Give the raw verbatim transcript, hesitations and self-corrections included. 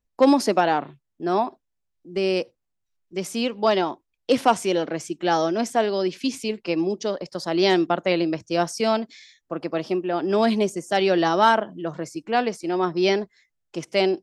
¿cómo separar, ¿no? De decir, bueno, es fácil el reciclado, no es algo difícil, que mucho, esto salía en parte de la investigación, porque, por ejemplo, no es necesario lavar los reciclables, sino más bien que estén